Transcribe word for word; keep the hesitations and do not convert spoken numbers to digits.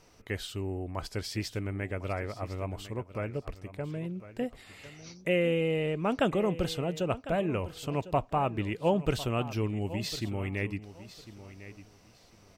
che su Master System e Mega Drive avevamo solo quello praticamente. E manca ancora un personaggio all'appello. Sono papabili o un personaggio nuovissimo, inedito,